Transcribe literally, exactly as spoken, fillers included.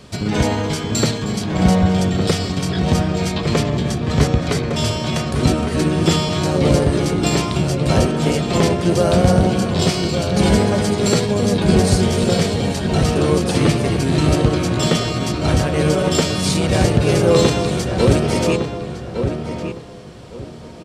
離れはしないけど